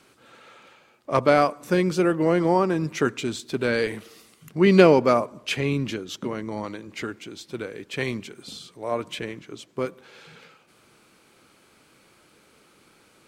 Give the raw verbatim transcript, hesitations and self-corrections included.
about things that are going on in churches today. We know about changes going on in churches today. Changes, a lot of changes. But